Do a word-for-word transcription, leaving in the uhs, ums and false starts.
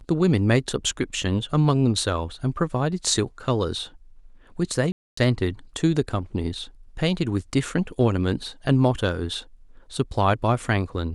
The women made subscriptions among themselves and provided silk colours, which they presented to the companies, painted with different ornaments and mottos, supplied by Franklin.